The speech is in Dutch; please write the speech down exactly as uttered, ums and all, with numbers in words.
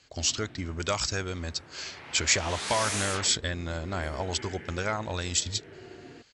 construct die we bedacht hebben met sociale partners en uh, nou ja, alles erop en eraan. Alleen